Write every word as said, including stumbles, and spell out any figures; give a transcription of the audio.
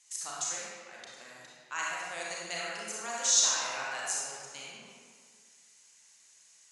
country, I declared. I have heard that Americans are rather shy about that sort of thing.